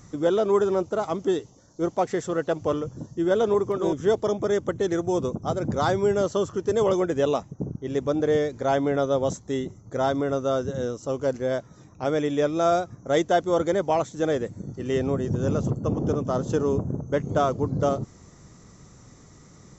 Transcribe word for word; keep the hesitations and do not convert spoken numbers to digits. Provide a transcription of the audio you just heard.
ಇವೆಲ್ಲ ನೋಡಿದ ನಂತರ ಹಂಪಿ ವಿರೂಪಾಕ್ಷೇಶ್ವರ ಟೆಂಪಲ್ ಇವೆಲ್ಲ ನೋಡಿಕೊಂಡು ಶಿವ ಪರಂಪರೆ ಪಟ್ಟಿಯಲ್ಲಿ ಇರ್ಬೋದು, ಆದರೆ ಗ್ರಾಮೀಣ ಸಂಸ್ಕೃತಿನೇ ಒಳಗೊಂಡಿದೆ ಎಲ್ಲ. ಇಲ್ಲಿ ಬಂದರೆ ಗ್ರಾಮೀಣದ ವಸತಿ, ಗ್ರಾಮೀಣದ ಸೌಕರ್ಯ, ಆಮೇಲೆ ಇಲ್ಲೆಲ್ಲ ರೈತಾಪಿ ವರ್ಗನೇ ಭಾಳಷ್ಟು ಜನ ಇದೆ. ಇಲ್ಲಿ ನೋಡಿ ಇದೆಲ್ಲ ಸುತ್ತಮುತ್ತಲಿನಂಥ ಹಸಿರು, ಬೆಟ್ಟ, ಗುಡ್ಡ.